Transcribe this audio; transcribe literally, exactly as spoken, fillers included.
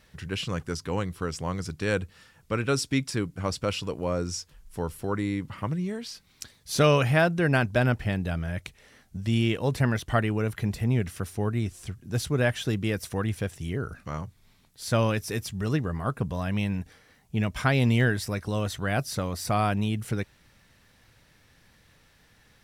tradition like this going for as long as it did. But it does speak to how special it was for forty, how many years? So had there not been a pandemic, the Old Timers Party would have continued for forty. This would actually be its forty-fifth year. Wow. So it's it's really remarkable. I mean, you know, pioneers like Lois Ratso saw a need for the